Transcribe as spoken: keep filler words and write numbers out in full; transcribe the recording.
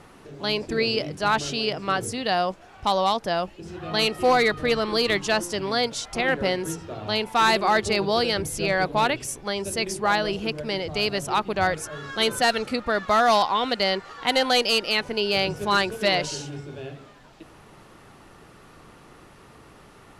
Lane three, Dashi Mazzuto, Palo Alto. Lane four, your prelim leader, Justin Lynch, Terrapins. Lane five, R J Williams, Sierra Aquatics. Lane six, Riley Hickman, Davis Aquadarts. Lane seven, Cooper Burrell, Almaden. And in lane eight, Anthony Yang, Flying Fish.